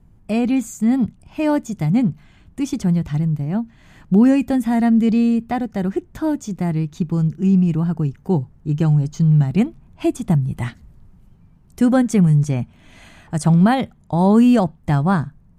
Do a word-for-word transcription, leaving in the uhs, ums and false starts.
에를 쓴 헤어지다는 뜻이 전혀 다른데요. 모여있던 사람들이 따로따로 흩어지다를 기본 의미로 하고 있고 이 경우에 준말은 해지답니다. 두 번째 문제, 정말 어이없다와